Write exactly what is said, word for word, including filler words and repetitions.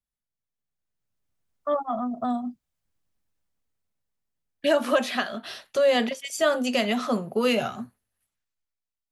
嗯嗯嗯，要破产了。对呀，这些相机感觉很贵啊。